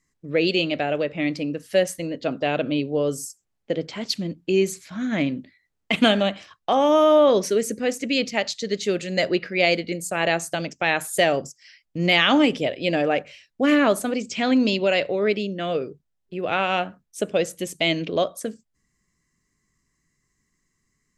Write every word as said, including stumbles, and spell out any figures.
reading about aware parenting, the first thing that jumped out at me was that attachment is fine. And I'm like, oh, so we're supposed to be attached to the children that we created inside our stomachs by ourselves. Now I get it, you know, like, wow, somebody's telling me what I already know. You are supposed to spend lots of